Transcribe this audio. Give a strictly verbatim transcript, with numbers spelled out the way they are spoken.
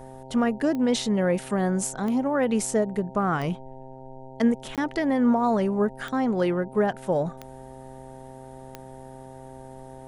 To my good missionary friends, I had already said goodbye, and the captain and Molly were kindly regretful.